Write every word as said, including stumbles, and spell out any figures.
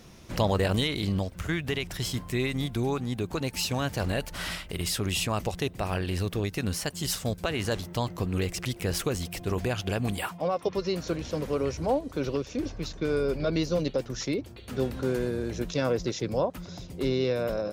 Septembre dernier, ils n'ont plus d'électricité, ni d'eau, ni de connexion Internet. Et les solutions apportées par les autorités ne satisfont pas les habitants, comme nous l'explique Soisic de l'auberge de la Mounia. On m'a proposé une solution de relogement que je refuse puisque ma maison n'est pas touchée. Donc euh, je tiens à rester chez moi. Et euh,